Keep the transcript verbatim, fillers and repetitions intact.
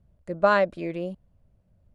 Goodbye, beauty.